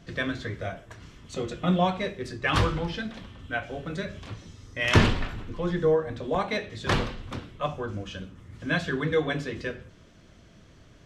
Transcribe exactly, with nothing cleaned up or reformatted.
to demonstrate that. So to unlock it, it's a downward motion that opens it, and to close your door, and to lock it, it's just an upward motion. And that's your Window Wednesday tip.